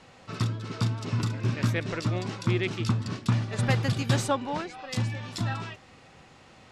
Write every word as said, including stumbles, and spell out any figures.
É sempre bom vir aqui. As expectativas são boas para esta edição?